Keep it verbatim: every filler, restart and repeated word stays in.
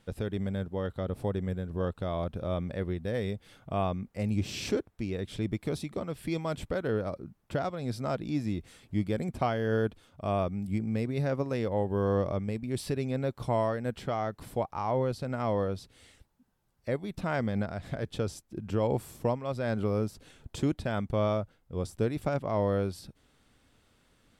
a thirty minute workout, a forty minute workout um, every day. Um, and you should be actually, because you're going to feel much better. Uh, traveling is not easy. You're getting tired. Um, you maybe have a layover. Uh, maybe you're sitting in a car, in a truck for hours and hours. Every time, and I, I just drove from Los Angeles to Tampa. It was thirty-five hours.